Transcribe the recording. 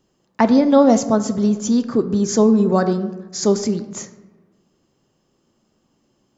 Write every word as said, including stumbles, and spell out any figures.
I didn't know responsibility could be so rewarding, so sweet.